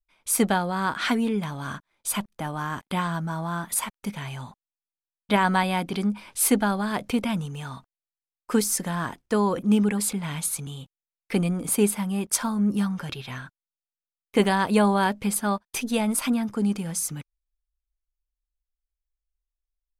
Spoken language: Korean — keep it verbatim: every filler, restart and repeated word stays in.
스바와 하윌라와 삽다와 라마와 삽드가요. 라마의 아들은 스바와 드단이며 구스가 또 니므롯을 낳았으니 그는 세상에 처음 영걸이라. 그가 여호와 앞에서 특이한 사냥꾼이 되었으므로